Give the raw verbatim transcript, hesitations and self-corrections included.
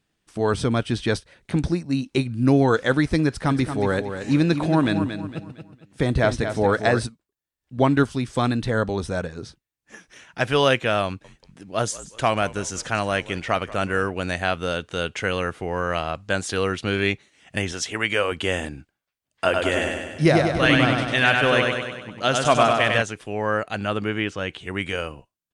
for so much as just completely ignore everything that's come, before, come before it, it, even the even Corman, the Corman Fantastic, Fantastic Four, Four, as wonderfully fun and terrible as that is. I feel like um, us talking about this is kind of like in Tropic Thunder when they have the, the trailer for uh, Ben Stiller's movie, and he says, "Here we go again, again." Yeah, yeah, like, and I feel like, like us talking about Fantastic Four, another movie is like, "Here we go